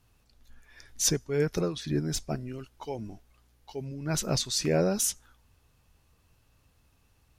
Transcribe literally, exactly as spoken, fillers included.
Se puede traducir en español como "comunas asociadas".